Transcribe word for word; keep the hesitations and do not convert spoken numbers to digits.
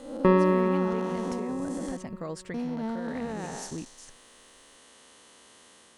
It's very indignant too, when the peasant girls drinking liquor and eating sweets.